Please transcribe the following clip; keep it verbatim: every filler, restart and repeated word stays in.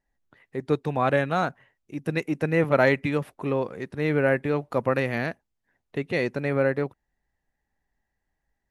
एक तो तुम्हारे ना इतने इतने वैरायटी ऑफ क्लो इतनी वैरायटी ऑफ कपड़े हैं। ठीक है, इतने वैरायटी ऑफ